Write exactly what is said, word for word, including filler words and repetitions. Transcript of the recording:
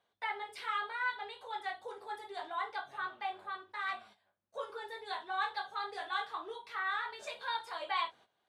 แต่มันช้ามากมันไม่ควรจะคุณควรจะเดือดร้อนกับความเป็นความตายคุณควรจะเดือดร้อนกับความเดือดร้อนของลูกค้าไม่ใช่เพิกเฉยแบบ